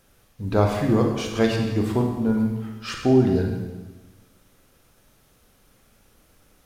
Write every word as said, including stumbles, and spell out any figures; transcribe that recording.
Und dafür sprechen die gefundenen Spolien.